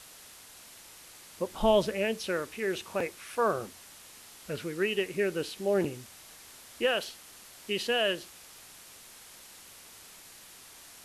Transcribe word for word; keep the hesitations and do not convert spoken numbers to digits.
But Paul's answer appears quite firm as we read it here this morning. Yes, he says,